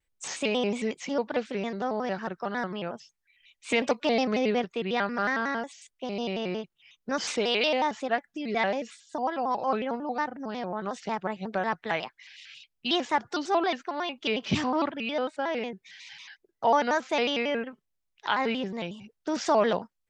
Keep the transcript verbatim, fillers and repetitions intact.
Sí, sí, sigo prefiriendo viajar con amigos. Siento que me divertiría más, que, no sé, hacer actividades solo o ir a un lugar nuevo, no sé, por ejemplo, la playa. Y estar tú solo es como de que qué aburrido, ¿sabes? O no sé, ir a Disney, tú solo.